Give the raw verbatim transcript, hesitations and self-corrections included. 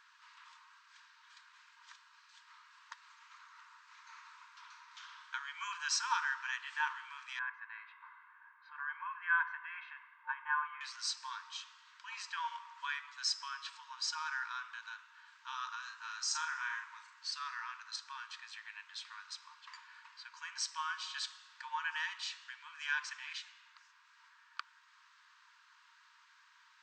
I removed the solder, but I did not remove the oxidation. So to remove the oxidation, I now use the sponge. Please don't wipe the sponge full of solder onto the uh, uh, uh, solder iron with solder onto the sponge, because you're going to destroy the sponge. So clean the sponge, just go on an edge, remove the oxidation.